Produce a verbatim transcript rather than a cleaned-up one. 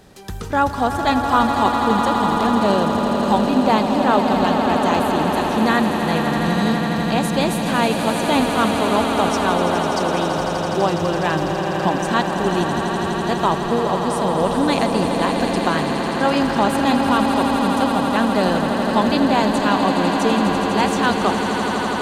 เราขอแสดงความขอบคุณเจ้าของดั้งเดิมของดินแดนที่เรากำลังกระจายเสียงจากที่นั่นในวันนี้ เอส บี เอส ไทยขอแสดงความเคารพต่อชาวรังจรีวอยเวอรังของชาติกูลินและต่อผู้อาวุโสทั้งในอดีตและปัจจุบันเรายังขอแสดงความขอบคุณเจ้าของดั้งเดิมของดินแดนชาวออริจินและชาวเกาะ